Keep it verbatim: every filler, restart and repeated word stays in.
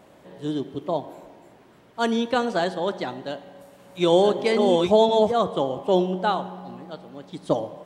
就是不动。啊，你刚才所讲的有跟空要走中道，我们要怎么去走？